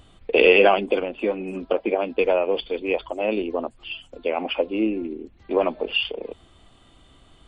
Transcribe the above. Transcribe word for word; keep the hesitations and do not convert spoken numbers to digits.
eh, era una intervención prácticamente cada dos, tres días con él y bueno, pues llegamos allí y, y bueno, pues eh,